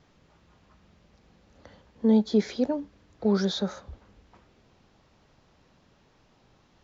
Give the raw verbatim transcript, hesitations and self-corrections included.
найти фильм ужасов